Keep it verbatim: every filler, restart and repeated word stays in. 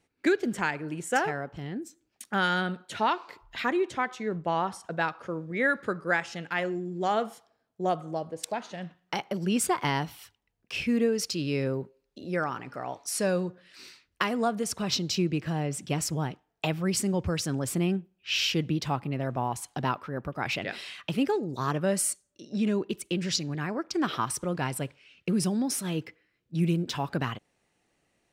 Guten Tag, Lisa. Terrapins. Um, talk, how do you talk to your boss about career progression? I love, love, love this question. Uh, Lisa F., kudos to you. You're on it, girl. So I love this question too, because guess what? Every single person listening should be talking to their boss about career progression. Yeah. I think a lot of us, you know, it's interesting. When I worked in the hospital, guys, like it was almost like you didn't talk about it.